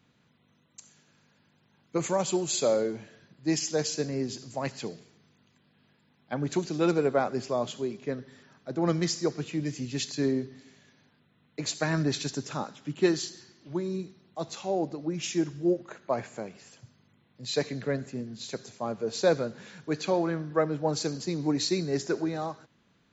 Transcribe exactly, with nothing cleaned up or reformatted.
But for us also, this lesson is vital. And we talked a little bit about this last week, and I don't want to miss the opportunity just to expand this just a touch, because we are told that we should walk by faith. In Second Corinthians chapter five, verse seven, we're told in Romans one seventeen, we've already seen this, that we are